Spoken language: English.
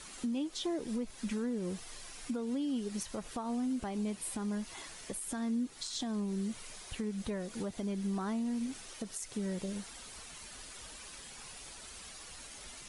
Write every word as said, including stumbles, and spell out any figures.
Nature withdrew. The leaves were falling by midsummer. The sun shone through dirt with an admiring obscurity.